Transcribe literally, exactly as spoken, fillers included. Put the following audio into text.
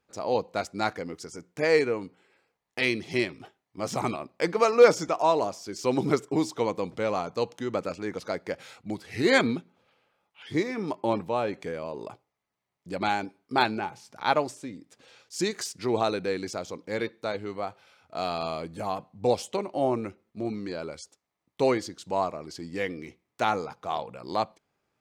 sä oot tästä näkemyksestä, että Tatum ain't him, mä sanon. Enkä mä lyö sitä alas, siis se on mun mielestä uskomaton pelaaja, top kymmenen tässä liigas kaikkea, mutta him, him on vaikea olla. Ja mä en, mä en näe sitä, I don't see it. Siksi Drew Holiday lisäys on erittäin hyvä, uh, ja Boston on mun mielestä toisiksi vaarallisin jengi tällä kaudella.